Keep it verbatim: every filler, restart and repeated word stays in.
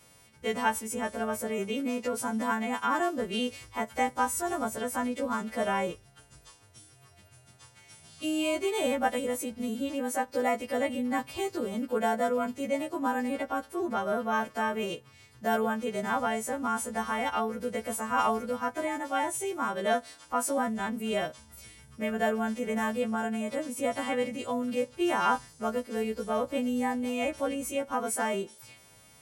දෙදහස් විසිහතර වසරේදී නේටෝ සන්ධානය ආරම්භ වී හැත්තෑපස් වන වසර සනිටුහන් කරයි. ඊයේ දිනේ බටහිර සිඩ්නිහි නිවසක් තුළ ඇති කළ ගින්නක් හේතුවෙන් කුඩා දරුවන් තිදෙනෙකු මරණයට පත් වූ බව වාර්තා වේ. දරුවන් තිදෙනා වයස මාස දහය, අවුරුදු දෙක සහ අවුරුදු හතර යන වයස් සීමාවල පසුවන්නන් විය. මෙම දරුවන් තිදෙනාගේ මරණයට විසිඅට හැවිරිදි ඔවුන්ගේ පියා වගකිව යුතු බව පෙනී යන්නේ යයි පොලිසිය පවසයි.